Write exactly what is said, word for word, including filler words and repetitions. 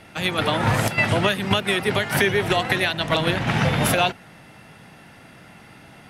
ही बताऊँ तो मैं हिम्मत नहीं होती, बट फिर भी ब्लॉग के लिए आना पड़ा मुझे। फिलहाल